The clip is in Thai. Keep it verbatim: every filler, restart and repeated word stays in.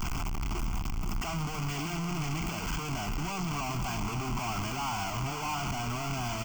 กังวลในเรื่องที่มันไม่เกิดขึ้นอ่ะว่ามึงลองแต่งไปดูก่อนไหมล่ะเพราะว่าการว่าไง